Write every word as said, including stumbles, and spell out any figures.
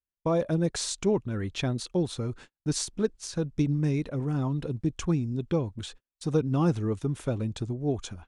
By an extraordinary chance also, the splits had been made around and between the dogs, so that neither of them fell into the water.